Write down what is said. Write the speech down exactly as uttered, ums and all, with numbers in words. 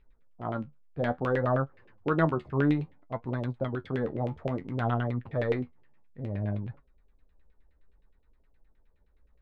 on Tap Radar. We're number three, Upland's number three at one point nine K, and